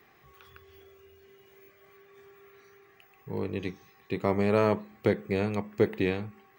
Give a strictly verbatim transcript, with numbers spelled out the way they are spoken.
Oh ini di, di kamera backnya ngeback dia.